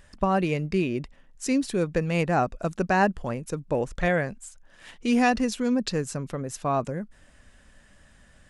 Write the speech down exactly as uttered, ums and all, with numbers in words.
body, indeed, seems to have been made up of the bad points of both parents. He had his rheumatism from his father,